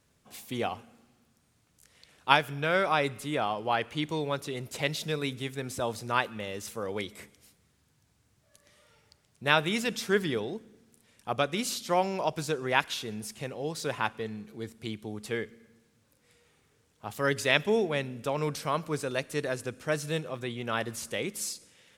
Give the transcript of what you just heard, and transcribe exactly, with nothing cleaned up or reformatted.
fear. I've no idea why people want to intentionally give themselves nightmares for a week. Now, these are trivial, uh, but these strong opposite reactions can also happen with people too. Uh, for example, when Donald Trump was elected as the President of the United States,